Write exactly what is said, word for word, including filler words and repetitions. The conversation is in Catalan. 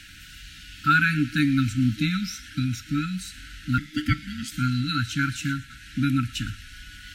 Ara entenc els motius pels quals l'antic administrador de la xarxa va marxar.